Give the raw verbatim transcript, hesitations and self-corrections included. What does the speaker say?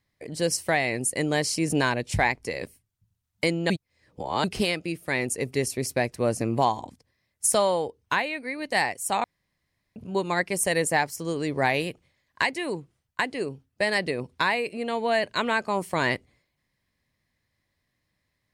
just friends unless she's not attractive. And no, well, you can't be friends if disrespect was involved. So I agree with that. Sorry. What Marcus said is absolutely right. I do. I do. Ben, I do. I, you know what? I'm not going to front.